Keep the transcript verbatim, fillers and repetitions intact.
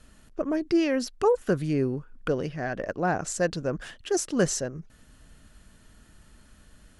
"But, my dears, both of you," Billy had at last said to them, "just listen.